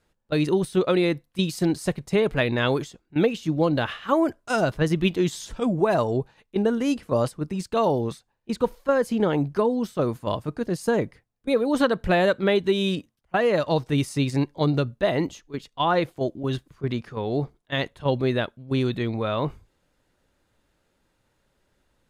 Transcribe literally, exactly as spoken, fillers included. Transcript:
but he's also only a decent second tier player now, which makes you wonder how on earth has he been doing so well in the league for us with these goals. He's got thirty-nine goals so far, for goodness sake. But yeah, we also had a player that made the player of the season on the bench, which I thought was pretty cool, and it told me that we were doing well.